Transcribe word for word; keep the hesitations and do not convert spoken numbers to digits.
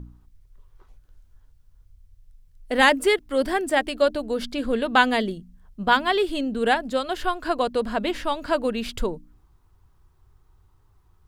রাজ্যের প্রধান জাতিগত গোষ্ঠী হল বাঙালি; বাঙালি হিন্দুরা জনসংখ্যাগতভাবে সংখ্যাগরিষ্ঠ।